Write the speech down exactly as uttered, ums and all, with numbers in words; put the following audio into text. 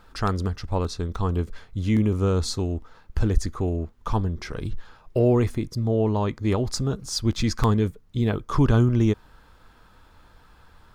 transmetropolitan kind of universal political commentary, or if it's more like The Ultimates, which is kind of, you know, could only